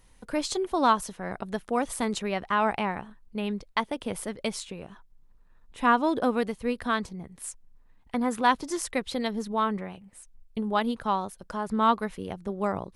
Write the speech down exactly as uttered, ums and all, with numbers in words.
a Christian philosopher of the fourth century of our era named Ethicus of Istria, traveled over the three continents and has left a description of his wanderings in what he calls a cosmography of the world.